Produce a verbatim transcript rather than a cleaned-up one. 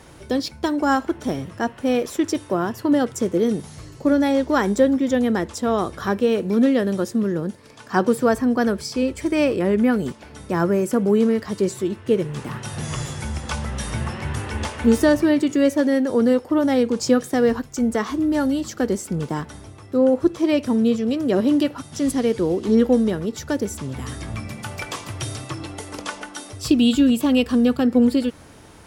있던 식당과 호텔, 카페, 술집과 소매업체들은 코로나십구 안전규정에 맞춰 가게 문을 여는 것은 물론 가구 수와 상관없이 최대 열 명이 야외에서 모임을 가질 수 있게 됩니다. 뉴사우스웨일즈주에서는 오늘 코로나십구 지역사회 확진자 한 명이 추가됐습니다. 또 호텔에 격리 중인 여행객 확진 사례도 일곱 명이 추가됐습니다. 십이 주 이상의 강력한 봉쇄 조치